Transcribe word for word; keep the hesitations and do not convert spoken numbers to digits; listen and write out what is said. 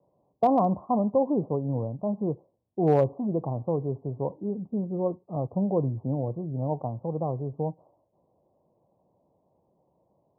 当然他们都会说英文，但是我自己的感受就是说，因就是说呃，通过旅行我自己能够感受得到，就是说